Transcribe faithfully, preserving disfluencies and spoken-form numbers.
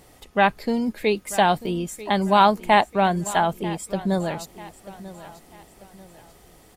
Raccoon Creek southeast, and Wildcat Run southeast of Millers.